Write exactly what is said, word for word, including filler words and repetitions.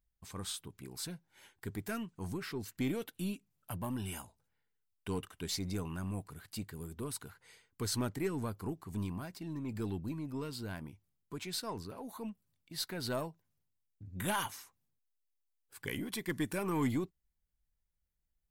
расступился, капитан вышел вперед и обомлел. Тот, кто сидел на мокрых тиковых досках, посмотрел вокруг внимательными голубыми глазами, почесал за ухом и сказал: «Гав!» В каюте капитана уют